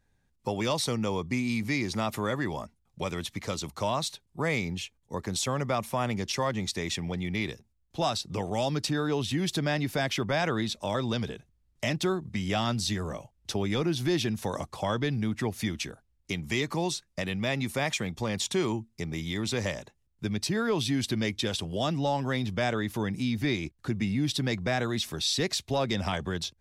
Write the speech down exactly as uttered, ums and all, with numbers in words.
But we also know a B E V is not for everyone, whether it's because of cost, range, or concern about finding a charging station when you need it. Plus, the raw materials used to manufacture batteries are limited. Enter Beyond Zero, Toyota's vision for a carbon-neutral future. In vehicles and in manufacturing plants, too, in the years ahead. The materials used to make just one long-range battery for an E V could be used to make batteries for six plug-in hybrids